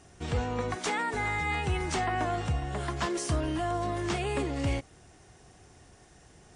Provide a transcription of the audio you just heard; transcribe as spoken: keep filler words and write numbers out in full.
Broken angel, I'm so lonely.